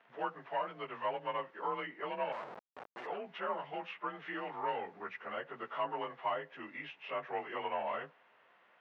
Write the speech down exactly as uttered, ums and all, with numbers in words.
important part in the development of early Illinois. The old Terre Haute Springfield Road, which connected the Cumberland Pike to east central Illinois,